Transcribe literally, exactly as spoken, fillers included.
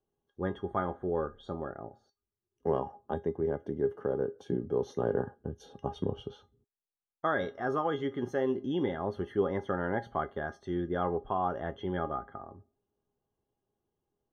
went to a Final Four somewhere else. Well, I think we have to give credit to Bill Snyder. It's osmosis. All right. As always, you can send emails, which we will answer on our next podcast, to theaudiblepod at gmail dot com.